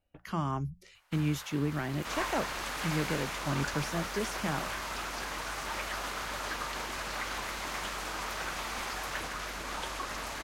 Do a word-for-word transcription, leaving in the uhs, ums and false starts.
com and use Julie Ryan at checkout, and you'll get a twenty percent discount.